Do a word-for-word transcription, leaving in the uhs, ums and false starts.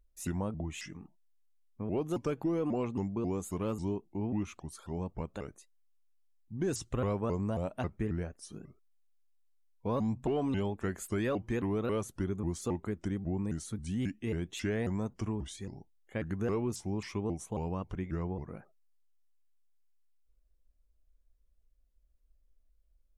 всемогущим. Вот за такое можно было сразу вышку схлопотать. Без права на апелляцию. Он помнил, как стоял первый раз перед высокой трибуной судьи и отчаянно трусил, когда выслушивал слова приговора.